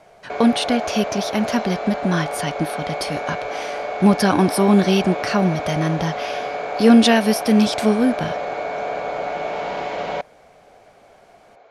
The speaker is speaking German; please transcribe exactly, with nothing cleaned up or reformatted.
und stellt täglich ein Tablett mit Mahlzeiten vor der Tür ab. Mutter und Sohn reden kaum miteinander. Yunja wüsste nicht, worüber.